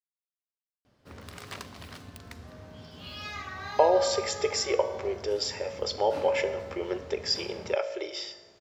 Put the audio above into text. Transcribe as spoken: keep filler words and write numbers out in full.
All six taxi operators have a small portion of premium taxi in their fleet.